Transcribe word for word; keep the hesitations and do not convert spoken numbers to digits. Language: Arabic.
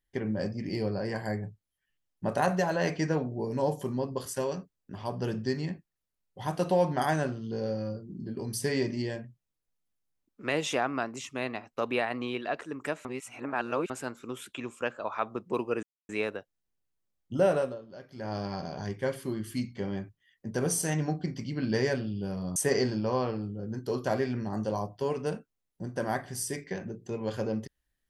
فاكر المقادير ايه ولا اي حاجة. ما تعدي عليا كده ونقف في المطبخ سوا نحضر الدنيا، وحتى تقعد معانا ال- للأمسية دي يعني. ماشي يا عم، ما عنديش مانع. طب يعني الاكل مكفي بيسحلم على اللوي مثلا في نص كيلو فراخ او حبة برجر زيادة؟ لا لا لا، الأكل ه- هيكفي ويفيد كمان. انت بس يعني ممكن تجيب اللي هي السائل اللي هو اللي انت قلت عليه اللي من عند العطار ده، وانت معاك في السكة ده تبقى خدمتني.